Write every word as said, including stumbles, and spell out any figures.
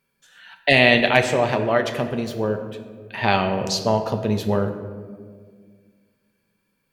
And I saw how large companies worked, how small companies work.